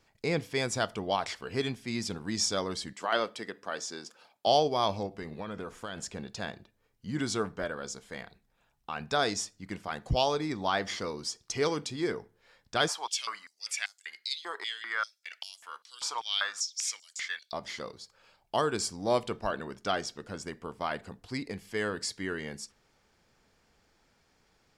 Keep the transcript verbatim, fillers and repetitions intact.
And fans have to watch for hidden fees and resellers who drive up ticket prices, all while hoping one of their friends can attend. You deserve better as a fan. On Dice, you can find quality live shows tailored to you. Dice will tell you what's happening in your area and offer a personalized selection of shows. Artists love to partner with Dice because they provide complete and fair experience